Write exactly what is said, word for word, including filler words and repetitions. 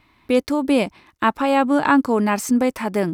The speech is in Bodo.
बेथ' बे आफायाबो आंखौ नारसिनबाय थादों.